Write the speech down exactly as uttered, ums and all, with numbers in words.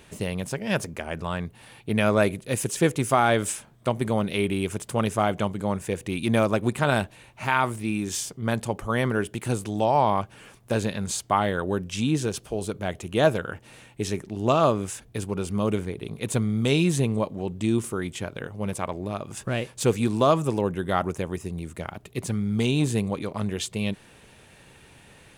thing. It's like, eh, it's a guideline. You know, like if it's fifty-five, don't be going eighty. If it's twenty-five, don't be going fifty. You know, like we kind of have these mental parameters because law doesn't inspire. Where Jesus pulls it back together, he's like, love is what is motivating. It's amazing what we'll do for each other when it's out of love. Right. So if you love the Lord your God with everything you've got, it's amazing what you'll understand.